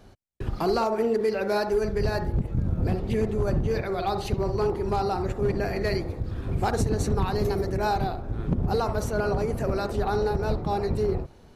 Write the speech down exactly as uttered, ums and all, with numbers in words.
اللهم إن بالعباد والبلاد من الجهد والجوع والعطش والضنك ما الله نشكو إلا إليك فارسل السماء علينا مدرارا اللهم اسر الغيث ولا تجعلنا من القانتين